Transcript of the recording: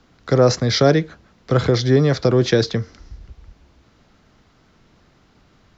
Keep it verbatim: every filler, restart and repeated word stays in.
красный шарик прохождение второй части